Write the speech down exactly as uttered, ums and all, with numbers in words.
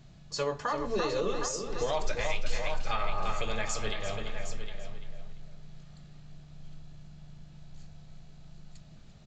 So we're probably, so we're, probably oops, oops, we're off to Ankh uh, for the next video.